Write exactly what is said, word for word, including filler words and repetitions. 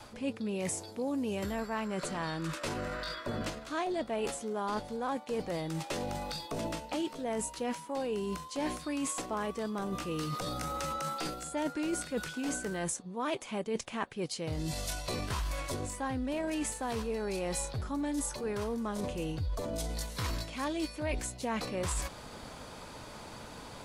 Pygmaeus Bornean orangutan. Hylobates lath la gibbon. Aetles jeffroyi, Jeffrey's spider monkey. Cebus capucinus white-headed capuchin. Cimeri sciureus common squirrel monkey. Calithrix jacus